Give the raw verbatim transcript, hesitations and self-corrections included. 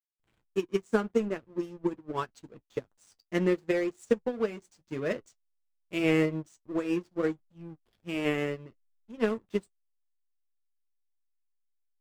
it, it's something that we would want to adjust. And there's very simple ways to do it, and ways where you can, you know, just